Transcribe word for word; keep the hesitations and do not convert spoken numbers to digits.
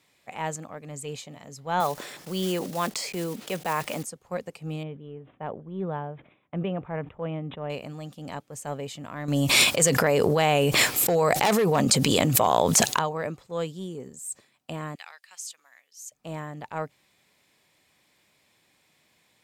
As an organization as well, we want to give back and support the communities that we love. And being a part of Toy and Joy and linking up with Salvation Army is a great way for everyone to be involved, our employees and our customers and our